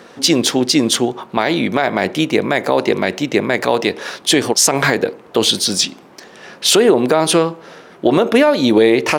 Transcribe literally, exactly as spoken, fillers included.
进出进出，买与卖，买低点卖高点，买低点卖高点，最后伤害的都是自己。所以我们刚刚说，我们不要以为它